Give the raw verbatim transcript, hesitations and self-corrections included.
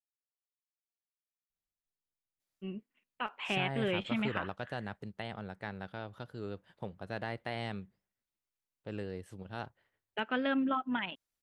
อืมปรับแพ้ใช่เลยครับก็คือแบบใช่ไหมคะเราก็จะนับเป็นแต้มเอาละกันแล้วก็ก็คือผมก็จะได้แต้มไปเลยสมมติถ้า แล้วก็เริ่มรอบใหม่